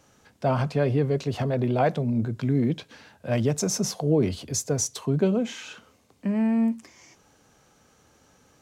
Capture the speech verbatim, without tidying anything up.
Da hat ja hier wirklich, haben ja die Leitungen geglüht. Äh, jetzt ist es ruhig. Ist das trügerisch? Mm.